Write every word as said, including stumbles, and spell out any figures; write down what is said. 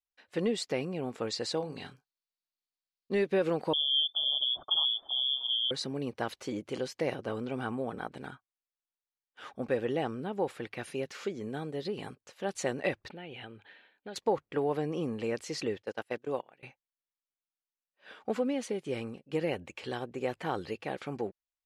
För nu stänger hon för säsongen. Nu behöver hon komma som hon inte haft tid till att städa under de här månaderna. Hon behöver lämna våffelcaféet skinande rent för att sedan öppna igen när sportloven inleds i slutet av februari. Hon får med sig ett gäng gräddkladdiga tallrikar från bordet